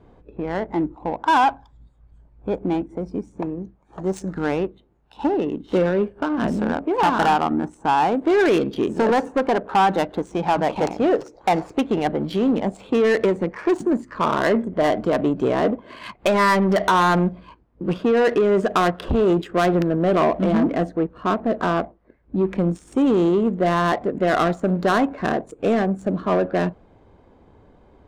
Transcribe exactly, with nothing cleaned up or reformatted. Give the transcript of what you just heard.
here and pull up, it makes, as you see, this great cage. Very fun. Sort of yeah. Pop it out on this side. Very ingenious. So let's look at a project to see how that okay. gets used. And speaking of ingenious, here is a Christmas card that Debbie did. And um, here is our cage right in the middle. Mm-hmm. And as we pop it up, you can see that there are some die cuts and some holographic